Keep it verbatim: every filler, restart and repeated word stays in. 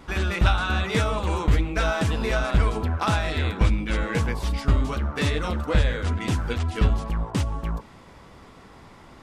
Ring the I wonder if it's true what they don't wear beneath the kilt.